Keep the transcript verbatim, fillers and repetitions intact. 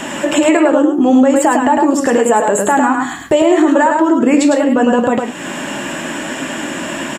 खेडवरून मुंबई सांताक्रूजकडे जात असताना पेण हमरापूर ब्रिजवरील बंद पडले